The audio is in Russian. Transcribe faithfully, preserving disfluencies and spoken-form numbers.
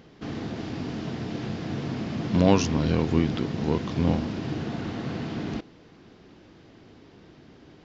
можно я выйду в окно